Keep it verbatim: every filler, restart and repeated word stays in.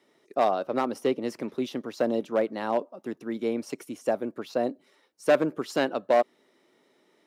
Uh, if I'm not mistaken, his completion percentage right now through three games, sixty-seven percent, seven percent above